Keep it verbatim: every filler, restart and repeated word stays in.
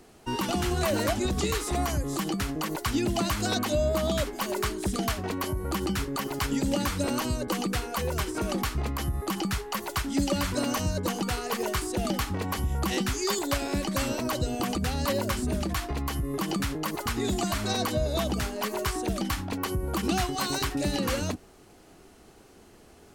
Thank you, Jesus. You are God all by yourself. You are God all by yourself. You are God all by yourself. And you are God all by yourself. You are God all by yourself. No one can help.